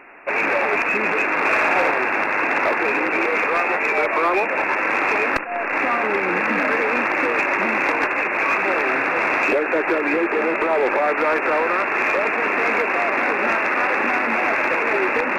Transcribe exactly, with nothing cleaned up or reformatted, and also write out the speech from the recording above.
Delta Charlie eight, Bravo, five nine, Sauna.